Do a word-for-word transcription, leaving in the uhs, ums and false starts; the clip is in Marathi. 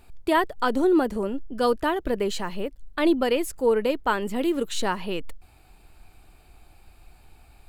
त्यात अधूनमधून गवताळ प्रदेश आहेत आणि बरेच कोरडे पानझडी वृक्ष आहेत.